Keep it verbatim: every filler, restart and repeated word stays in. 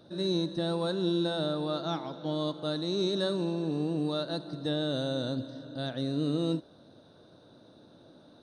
الذي تولى وأعطى قليلا وأكدى أعند